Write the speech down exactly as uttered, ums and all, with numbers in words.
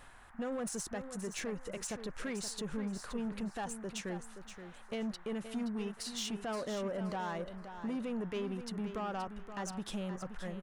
No one suspected the truth except a priest to whom the queen confessed the truth, and in a few weeks she fell ill and died, leaving the baby to be brought up as became a prince.